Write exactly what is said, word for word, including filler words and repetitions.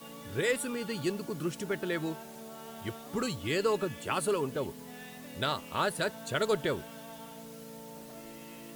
Race మీద ఎందుకు దృష్టి పెట్టలేవు? ఎప్పుడు ఏదో ఒక ధ్యాసలో ఉంటావు. నా ఆశ చెడగొట్టావు.